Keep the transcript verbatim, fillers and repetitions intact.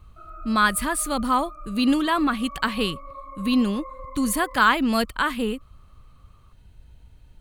माझा स्वभाव विनूला माहीत आहे. विनू, तुझं काय मत आहे?